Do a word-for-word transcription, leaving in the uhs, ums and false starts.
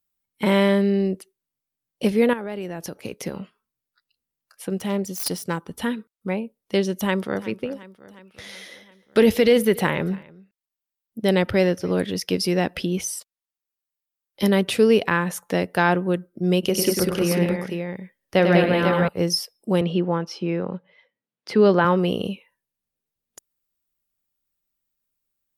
And if you're not ready, that's okay too. Sometimes it's just not the time, right? There's a time for everything. But if it is the time, then I pray that the Lord just gives you that peace. And I truly ask that God would make it super, super clear, super clear that, that right, right now right. is when he wants you to allow me